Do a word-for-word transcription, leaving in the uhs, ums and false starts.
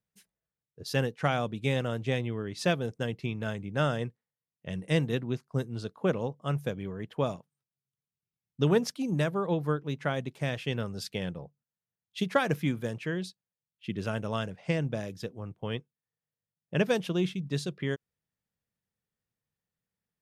The Senate trial began on January seventh, nineteen ninety-nine, and ended with Clinton's acquittal on February twelfth. Lewinsky never overtly tried to cash in on the scandal. She tried a few ventures. She designed a line of handbags at one point, and eventually she disappeared